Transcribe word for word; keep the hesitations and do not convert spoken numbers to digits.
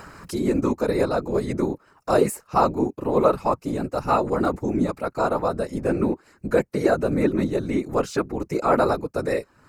ಹಾಕಿ ಎಂದು ಕರೆಯಲಾಗುವ ಇದು ಐಸ್ ಹಾಗೂ ರೋಲರ್ ಹಾಕಿಯಂತಹ ಒಣಭೂಮಿಯ ಪ್ರಕಾರವಾದ ಇದನ್ನು ಗಟ್ಟಿಯಾದ ಮೇಲ್ಮೈಯಲ್ಲಿ ವರ್ಷಪೂರ್ತಿ ಆಡಲಾಗುತ್ತದೆ.